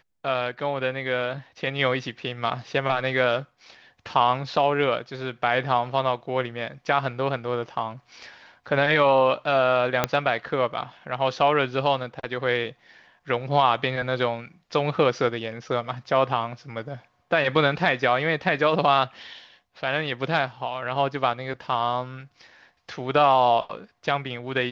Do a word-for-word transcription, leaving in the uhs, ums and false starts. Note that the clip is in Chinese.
呃跟我的那个前女友一起拼嘛，先把那个糖烧热，就是白糖放到锅里面，加很多很多的糖，可能有呃两三百克吧，然后烧热之后呢，它就会融化变成那种棕褐色的颜色嘛，焦糖什么的，但也不能太焦，因为太焦的话，反正也不太好。然后就把那个糖涂到姜饼屋的